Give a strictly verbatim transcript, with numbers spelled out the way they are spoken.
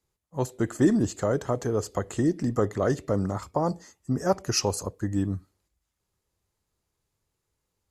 Aus Bequemlichkeit hat er das Paket lieber gleich beim Nachbarn im Erdgeschoss abgegeben.